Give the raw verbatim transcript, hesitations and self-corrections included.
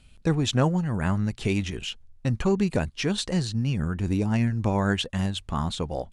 There was no one around the cages, and Toby got just as near to the iron bars as possible.